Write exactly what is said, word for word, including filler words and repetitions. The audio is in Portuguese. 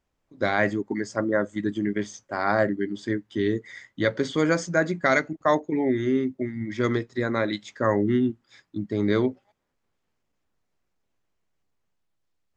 faculdade, vou começar minha vida de universitário e não sei o quê. E a pessoa já se dá de cara com cálculo um, com geometria analítica um, entendeu?